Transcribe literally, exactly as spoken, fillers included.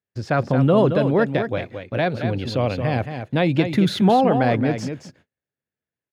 The South Pole, no, it doesn't work that way. What happens when you saw it in half? Now you get two smaller magnets